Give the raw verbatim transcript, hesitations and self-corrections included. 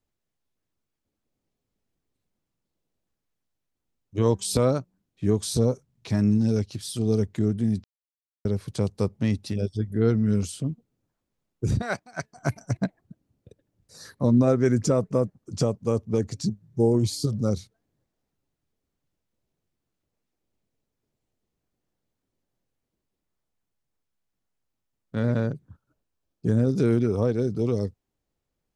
Yoksa yoksa kendini rakipsiz olarak gördüğün tarafı çatlatma ihtiyacı görmüyorsun. Onlar beni çatlat çatlatmak için boğuşsunlar. Ee, Genelde öyle. Hayır, hayır, doğru.